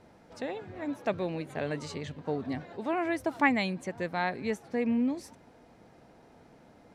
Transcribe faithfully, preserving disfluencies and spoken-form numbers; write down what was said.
Więc to był mój cel na dzisiejsze popołudnie. Uważam, że jest to fajna inicjatywa. Jest tutaj mnóstwo